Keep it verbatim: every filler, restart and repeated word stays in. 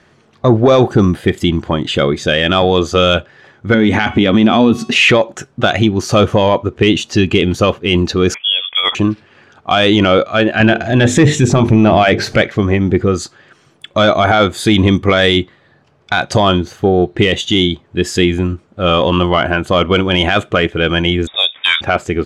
a welcome fifteen points, shall we say, and I was uh, very happy. I mean, I was shocked that he was so far up the pitch to get himself into a position. I, you know, I, and an assist is something that I expect from him because I, I have seen him play at times for P S G this season uh, on the right hand side when when he has played for them, and he's fantastic as